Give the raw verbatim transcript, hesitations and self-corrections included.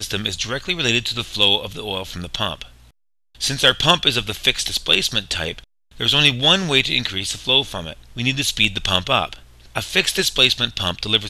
system is directly related to the flow of the oil from the pump. Since our pump is of the fixed displacement type, there is only one way to increase the flow from it. We need to speed the pump up. A fixed displacement pump delivers